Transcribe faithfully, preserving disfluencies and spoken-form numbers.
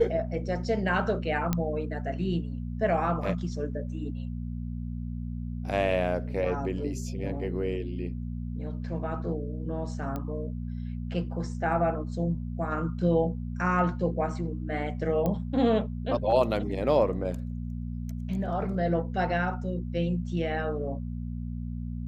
E, e ti ho accennato che amo i natalini, però amo Eh, anche i soldatini. eh, Ho ok, trovato bellissimi anche uno, quelli. ne ho trovato uno, Samu, che costava non so quanto, alto quasi un metro. Madonna mia, enorme. Enorme, l'ho pagato venti euro.